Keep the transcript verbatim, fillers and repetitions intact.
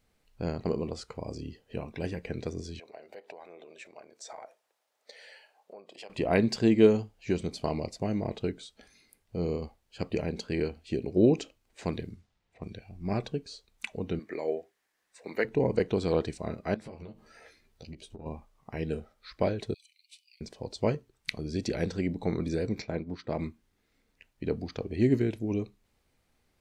äh, damit man das quasi ja, gleich erkennt, dass es sich um einen Vektor handelt und nicht um eine Zahl. Und ich habe die Einträge, hier ist eine zwei mal zwei Matrix, äh, ich habe die Einträge hier in Rot von, dem, von der Matrix und in Blau vom Vektor. Vektor ist ja relativ einfach, ne? Da gibt es nur eine Spalte, eins V zwei. Also ihr seht, die Einträge bekommen immer dieselben kleinen Buchstaben, wie der Buchstabe hier gewählt wurde.